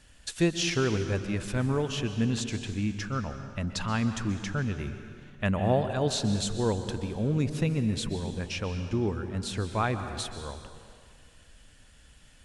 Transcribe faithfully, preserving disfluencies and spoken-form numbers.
Fit surely that the ephemeral should minister to the eternal, and time to eternity, and all else in this world to the only thing in this world that shall endure and survive this world.